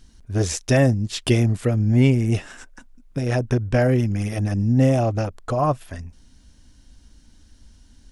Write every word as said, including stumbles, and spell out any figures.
The stench came from me. They had to bury me in a nailed-up coffin.